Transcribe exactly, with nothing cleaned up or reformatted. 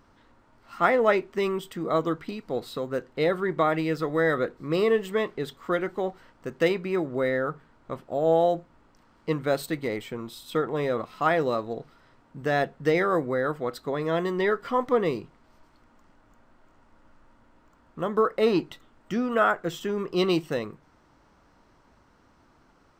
Highlight things to other people so that everybody is aware of it. Management is critical that they be aware of all investigations, certainly at a high level, that they are aware of what's going on in their company. Number eight, do not assume anything.